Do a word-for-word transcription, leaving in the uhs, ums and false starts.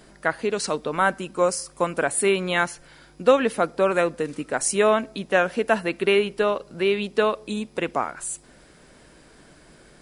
cajeros automáticos, contraseñas, doble factor de autenticación y tarjetas de crédito, débito y prepagas.